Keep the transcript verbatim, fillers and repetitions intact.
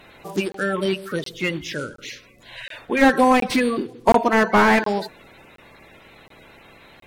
the early Christian church. We are going to open our Bibles